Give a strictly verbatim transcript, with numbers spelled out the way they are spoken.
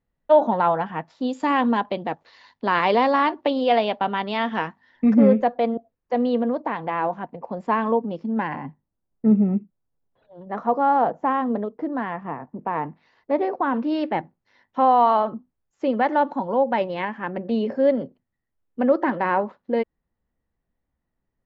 โลกของเรานะคะ ที่สร้างมาเป็นแบบหลายล้าน ๆ ปี อะไรอะประมาณเนี้ยค่ะ คอือฮืึ อจะเป็น จะมีมนุษย์ต่างดาวค่ะ เป็นคนสร้างโลกนี้ขึ้นมา อือฮึ อืม แล้วเขาก็สร้างมนุษย์ขึ้นมาค่ะคุณปาน แล้วด้วยความที่แบบพอสิ่งแวดล้อมของโลกใบเนี้ยค่ะมันดีขึ้น มนุษย์ต่างดาวเลย